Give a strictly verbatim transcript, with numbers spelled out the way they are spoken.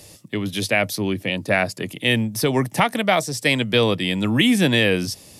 It was just absolutely fantastic. And so we're talking about sustainability, and the reason is